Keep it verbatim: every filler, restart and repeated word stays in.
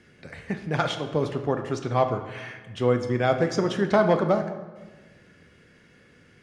National Post reporter Tristan Hopper joins me now. Thanks so much for your time. Welcome back.